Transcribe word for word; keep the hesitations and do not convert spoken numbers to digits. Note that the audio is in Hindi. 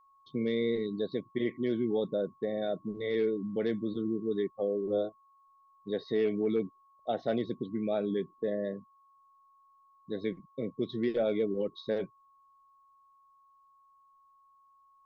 उसमें जैसे फेक न्यूज भी बहुत आते हैं। आपने बड़े बुजुर्गों को देखा होगा, जैसे वो लोग आसानी से कुछ भी मान लेते हैं। जैसे कुछ भी आ गया व्हाट्सएप।